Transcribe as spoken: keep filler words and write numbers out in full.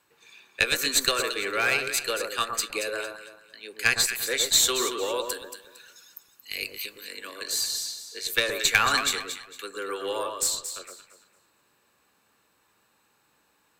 Everything's got to be right, it's got to come together, and you'll catch the fish. It's so rewarding. It, you know, it's, it's very challenging, but the rewards are